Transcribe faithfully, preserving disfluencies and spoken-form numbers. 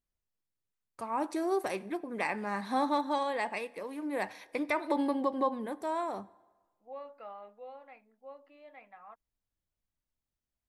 Có chứ, vậy lúc đạn mà hơ hơ hơ là phải kiểu giống như là đánh trống bum bum bum bum nữa cơ. Quơ cờ quơ này quơ kia này nọ.